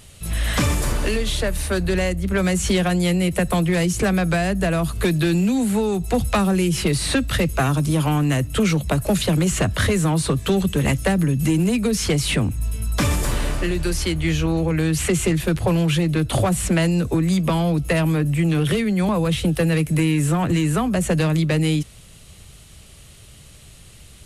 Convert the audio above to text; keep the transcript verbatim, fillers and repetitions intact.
Le chef de la diplomatie iranienne est attendu à Islamabad alors que de nouveaux pourparlers se préparent. L'Iran n'a toujours pas confirmé sa présence autour de la table des négociations. Le dossier du jour, le cessez-le-feu prolongé de trois semaines au Liban au terme d'une réunion à Washington avec des, les ambassadeurs libanais.